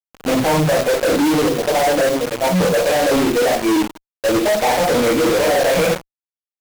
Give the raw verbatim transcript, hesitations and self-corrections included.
mình không cần phải tự đi được một cái ba đây, mình không được cái ba đây để làm gì, tại vì tất cả các phần mềm dữ liệu ở đây hết.